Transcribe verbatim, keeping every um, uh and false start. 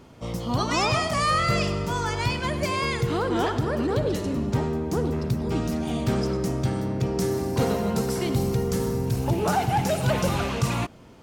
褒めないもう笑いません。はな何言ってんの何言ってんの何言ってんの子供のくせにお前だよそれは。